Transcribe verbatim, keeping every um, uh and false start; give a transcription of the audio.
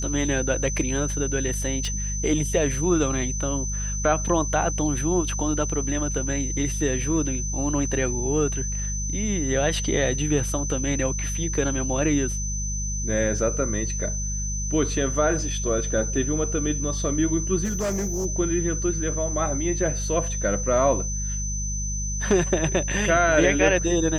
também, né, da, da criança, do adolescente, eles se ajudam, né? Então, para aprontar, estão juntos, quando dá problema também, eles se ajudam, um não entrega o outro. E eu acho que é diversão também, né? O que fica na memória é isso. É, exatamente, cara. Pô, tinha várias histórias, cara. Teve uma também do nosso amigo, inclusive do amigo quando ele inventou de levar uma arminha de airsoft, cara, pra aula. Cara, Bem a eu cara lembro, dele, né?